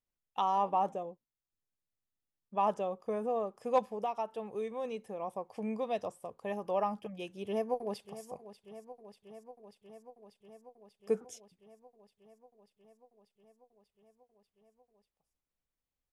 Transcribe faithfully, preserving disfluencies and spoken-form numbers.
아, 맞아. 맞아. 그래서 그거 보다가 좀 의문이 들어서 궁금해졌어. 그래서 너랑 좀 얘기를 해보고 싶었어. 그치?